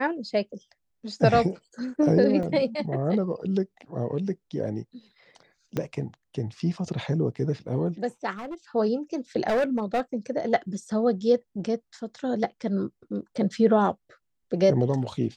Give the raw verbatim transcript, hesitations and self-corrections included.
عامل مشاكل مش ترابط. أيوه، ما هو أنا باقول لِك ما هاقول لِك يعني لأ كان كان في فترة حلوة كده في الأول. بس عارف هو يمكن في الأول الموضوع كان كده، لأ بس هو جِت جات فترة لأ كان م كان في رعب كان بجد. الموضوع مخيف.